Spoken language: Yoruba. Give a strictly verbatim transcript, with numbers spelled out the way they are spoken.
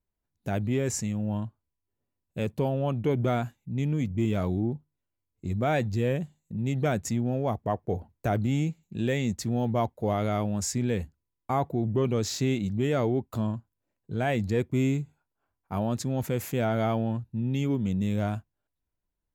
tàbí ẹ̀sìn wọn. Ẹ̀tọ́ wọn dọ́gba nínú ìgbéyàwó, ìbáà jẹ́ nígbà tí wọ́n wà papọ̀ tàbí lẹ́yìn tí wọ́n bá kọ ara wọn sílẹ̀. A kò gbọdọ̀ ṣe ìgbéyàwó kan láì jẹ́ pé àwọn tí wọ́n fẹ́ fẹ́ ara wọn ní òmìnira